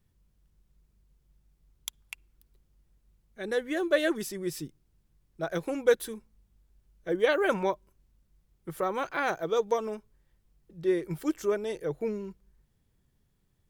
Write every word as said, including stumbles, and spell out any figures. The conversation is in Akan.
Ɛna wiem bɛyɛ wisiwisi, na ɛhum bɛtu. Awia remmɔ. Mframa a ɛbɛbɔ no de mfuturo ne ɛhum